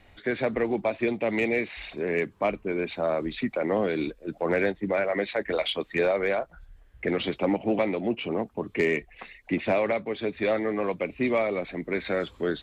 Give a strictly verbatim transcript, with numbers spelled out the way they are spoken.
Es que esa preocupación también es eh, parte de esa visita, ¿no? El, el poner encima de la mesa que la sociedad vea que nos estamos jugando mucho, ¿no? Porque quizá ahora pues el ciudadano no lo perciba, las empresas pues